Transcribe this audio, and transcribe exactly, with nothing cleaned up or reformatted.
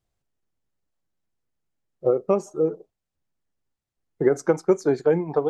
Äh, das, äh, ganz, ganz kurz, wenn ich rein unterbrechen